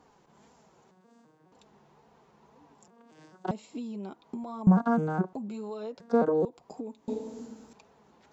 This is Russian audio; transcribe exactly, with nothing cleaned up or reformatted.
афина мама она убивает коробку